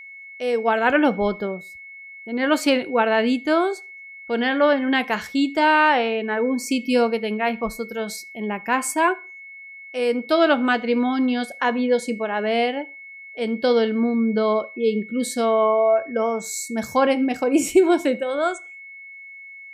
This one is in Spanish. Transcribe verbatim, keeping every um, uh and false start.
eh, guardaros los votos. Tenerlos guardaditos, ponerlo en una cajita, en algún sitio que tengáis vosotros en la casa, en todos los matrimonios habidos y por haber, en todo el mundo, e incluso los mejores, mejorísimos de todos.